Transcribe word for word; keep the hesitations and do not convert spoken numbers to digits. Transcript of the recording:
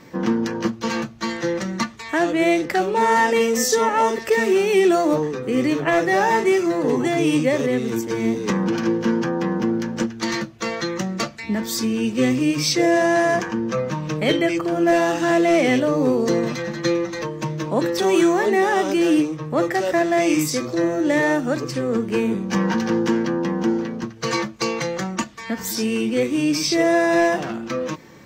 habeenka maalin socodka hilo irib cadaadigu ugayga rebte nafsiga hisha edda kula haleelo ogtoy wanaagi waka kalayse kula horjooge nafsiga hisha